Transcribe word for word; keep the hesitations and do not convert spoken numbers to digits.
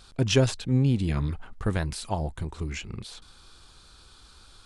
A just medium prevents all conclusions.